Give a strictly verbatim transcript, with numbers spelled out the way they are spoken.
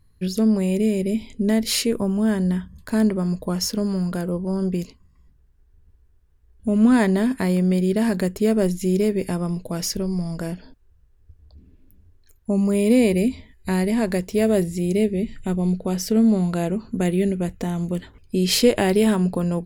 z'omwereere narishi omwana kandi bamukwatsire omu ngaro bombiri. Omwana ayemereire ahagati y'abazaire be abamukwatsire omu ngaro. Omwereere ari ahagati y'abazaire be abamukwatsire omu ngaro bariyo nibatambura. Ishe ari aha mukono